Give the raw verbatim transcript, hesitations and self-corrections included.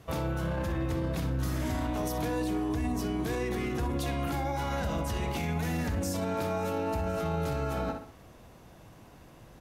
I'll spread your wings and baby, don't you cry. I'll take you inside.